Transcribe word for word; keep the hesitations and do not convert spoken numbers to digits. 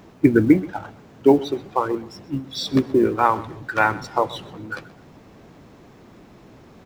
In the meantime, Dawson finds Eve snooping around in Graham's house one night.